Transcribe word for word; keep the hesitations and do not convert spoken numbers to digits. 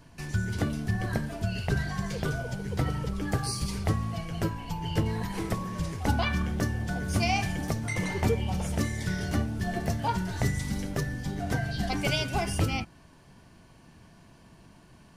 Pati red horse,